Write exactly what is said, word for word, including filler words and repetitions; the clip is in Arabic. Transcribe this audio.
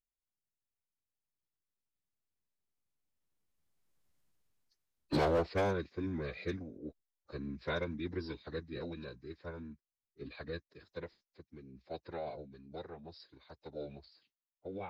ما هو فعلا الفيلم حلو، وكان فعلا بيبرز الحاجات دي أوي، إن قد إيه فعلا الحاجات اختلفت من فترة أو من بره مصر حتى جوه مصر. هو